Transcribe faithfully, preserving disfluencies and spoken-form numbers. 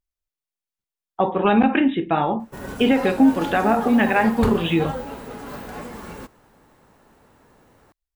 El problema principal era que comportava una gran corrosió.